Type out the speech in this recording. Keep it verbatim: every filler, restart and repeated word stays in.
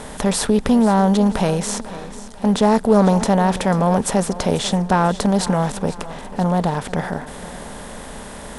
their sweeping, lounging pace, and Jack Wilmington, after a moment's hesitation, bowed to Miss Northwick and went after her.